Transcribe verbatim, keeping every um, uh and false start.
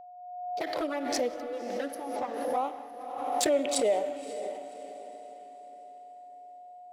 quatre-vingt-sept mille deux cent trente-trois Fulcher.